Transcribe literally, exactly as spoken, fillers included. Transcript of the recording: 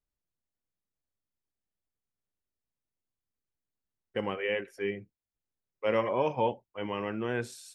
Que Madiel, sí. Pero ojo, Emanuel no es